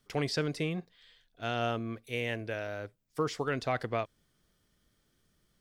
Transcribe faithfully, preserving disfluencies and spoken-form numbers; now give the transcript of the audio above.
twenty seventeen. Um, and uh, first, we're going to talk about